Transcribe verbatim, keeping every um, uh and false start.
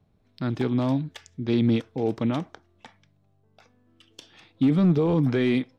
until now. They may open up. Even though they